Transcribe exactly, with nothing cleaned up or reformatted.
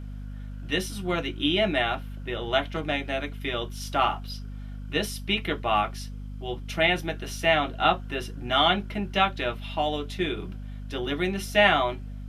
This is where the E M F, the electromagnetic field, stops. This speaker box will transmit the sound up this non-conductive hollow tube, delivering the sound